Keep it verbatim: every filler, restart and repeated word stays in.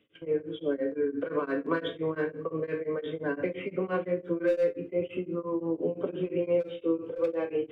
meses, não é, de trabalho, mais de um ano, como devem imaginar. Tem sido uma aventura e tem sido um prazer imenso trabalhar nisso.